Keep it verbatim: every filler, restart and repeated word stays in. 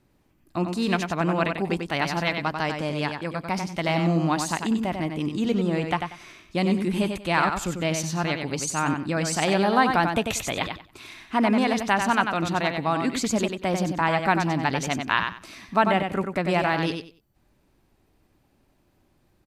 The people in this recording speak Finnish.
On kiinnostava nuori kuvittaja, sarjakuvataiteilija, joka käsittelee muun muassa internetin ilmiöitä ja nykyhetkeä absurdeissa sarjakuvissaan, joissa ei ole lainkaan tekstejä. Hänen mielestään sanaton sarjakuva on yksiselitteisempää ja kansainvälisempää. Vanderbrucke vieraili